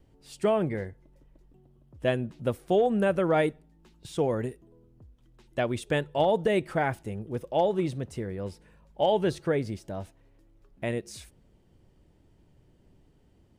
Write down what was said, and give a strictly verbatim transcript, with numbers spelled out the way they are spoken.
stronger than the full netherite sword that we spent all day crafting with all these materials, all this crazy stuff, and it's